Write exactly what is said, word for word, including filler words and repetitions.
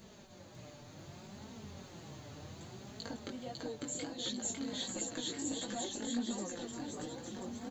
как приятно, скажи, скажи, скажи, скажи, скажи, скажи.